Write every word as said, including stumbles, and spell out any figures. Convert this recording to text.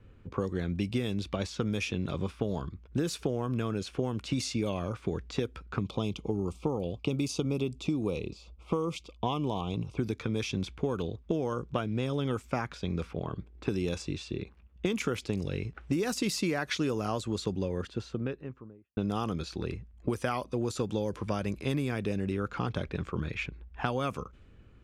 program begins by submission of a form. This form, known as Form T C R for tip, complaint, or referral, can be submitted two ways. First, online through the Commission's portal, or by mailing or faxing the form to the S E C. Interestingly, the S E C actually allows whistleblowers to submit information anonymously without the whistleblower providing any identity or contact information. However,